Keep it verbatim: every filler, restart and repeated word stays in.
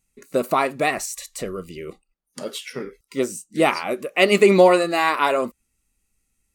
the five best to review. That's true. Because, yeah, anything more than that, I don't